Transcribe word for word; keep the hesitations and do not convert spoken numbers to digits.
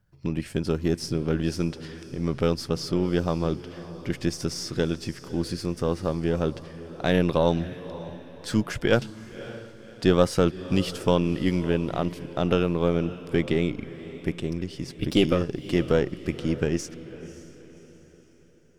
Und ich finde es auch jetzt, weil wir sind immer bei uns was so, wir haben halt, durch das das relativ groß ist unser Haus, haben wir halt einen Raum zugesperrt, der was halt nicht von irgendwelchen an, anderen Räumen begäng, begänglich ist, begehbar. Begehbar, begehbar ist.